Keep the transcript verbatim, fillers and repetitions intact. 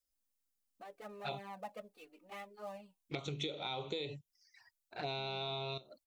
ba trăm À, uh, ba trăm triệu Việt Nam thôi. ba trăm triệu, à ok. À,